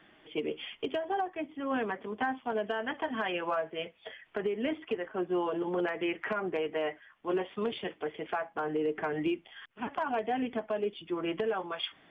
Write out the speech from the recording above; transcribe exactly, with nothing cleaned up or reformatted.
اجازه راکړئ چې ووایم چې متاسفانه دا نه تنها یوازې په دې لیست کې د ښځو نومونه ډېر کم دی د ولسمشر په صفت باندې د کاندید حتی هغه ډلې ټپلې چې جوړېدل او مشهور